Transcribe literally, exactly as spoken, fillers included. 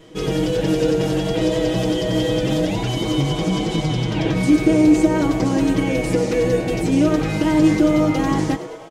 自転車をこいで急ぐ道を街灯が